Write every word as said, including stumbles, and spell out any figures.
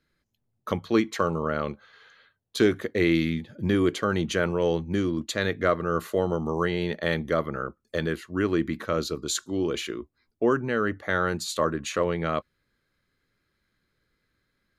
complete turnaround. Took a new attorney general, new lieutenant governor, former Marine, and governor. And it's really because of the school issue. Ordinary parents started showing up.